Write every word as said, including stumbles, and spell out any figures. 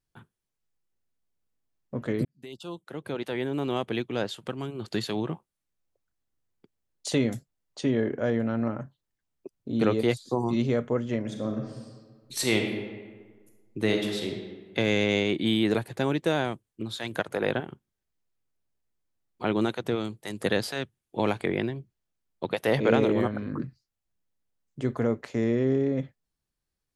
Ok. De hecho, creo que ahorita viene una nueva película de Superman, no estoy seguro. Sí, sí, hay una nueva. Creo Y que es es con... dirigida por James Gunn. Sí, de hecho sí. Eh, y de las que están ahorita, no sé, en cartelera, alguna que te, te interese o las que vienen, o que estés esperando alguna película. Em, yo creo que